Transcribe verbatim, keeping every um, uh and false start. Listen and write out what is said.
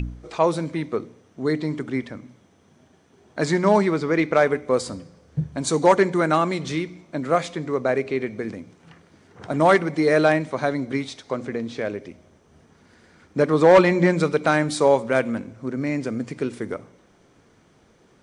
a thousand people waiting to greet him. As you know, he was a very private person, and so got into an army jeep and rushed into a barricaded building, annoyed with the airline for having breached confidentiality. That was all Indians of the time saw of Bradman, who remains a mythical figure.